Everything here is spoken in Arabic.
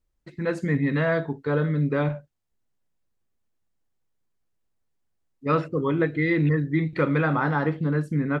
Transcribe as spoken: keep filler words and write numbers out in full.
في ناس من هناك والكلام من ده. يا اسطى بقول لك ايه، الناس دي مكمله معانا، عرفنا ناس من هناك